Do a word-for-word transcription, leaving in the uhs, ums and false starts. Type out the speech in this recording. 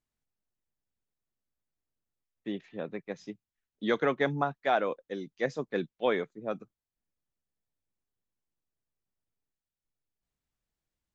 Sí, fíjate que sí. Yo creo que es más caro el queso que el pollo, fíjate.